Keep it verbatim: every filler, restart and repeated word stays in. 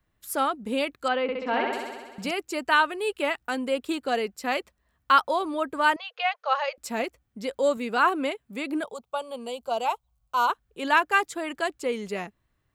सँ भेंट करैत छथि जे चेतावनीकेँ अनदेखी करैत छथि आ ओ मोटवानीकेँ कहैत छथि जे ओ विवाहमे विघ्न उत्पन्न नहि करय आ इलाका छोड़ि कऽ चलि जाय।